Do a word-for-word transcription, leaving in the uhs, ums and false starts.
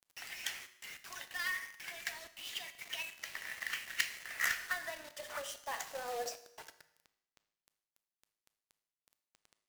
Push back forward.